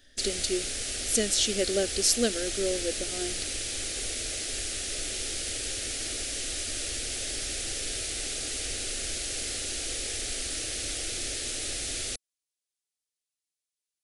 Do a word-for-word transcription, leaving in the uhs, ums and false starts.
into, since she had left a slimmer girlhood behind.